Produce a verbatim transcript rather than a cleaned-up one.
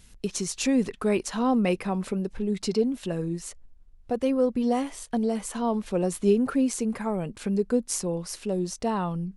It is true that great harm may come from the polluted inflows, but they will be less and less harmful as the increasing current from the good source flows down.